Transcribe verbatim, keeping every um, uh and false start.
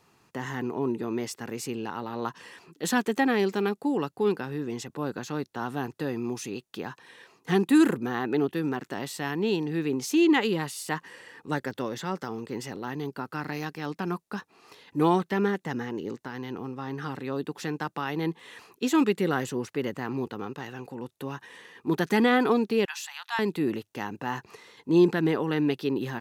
Tähän on jo mestari sillä alalla. Saatte tänä iltana kuulla, kuinka hyvin se poika soittaa Van Tön musiikkia. Hän tyrmää minut ymmärtäessään niin hyvin siinä iässä, vaikka toisaalta onkin sellainen kakara ja keltanokka. No, tämä tämän iltainen on vain harjoituksen tapainen. Isompi tilaisuus pidetään muutaman päivän kuluttua, mutta tänään on tiedossa jotain tyylikkäämpää. Niinpä me olemmekin ihan